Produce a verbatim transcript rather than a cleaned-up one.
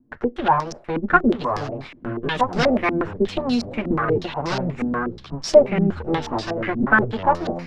Right for the copyright, but when then continues to manage hands, second must conquer quantities.